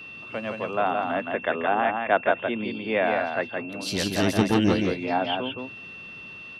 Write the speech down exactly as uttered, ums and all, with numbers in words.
Χρόνια πολλά, να είστε καλά. Καταρχήν υγεία στα κοινωνία σου.